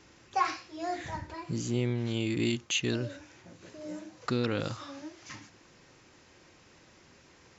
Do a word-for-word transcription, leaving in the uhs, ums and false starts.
зимний вечер в горах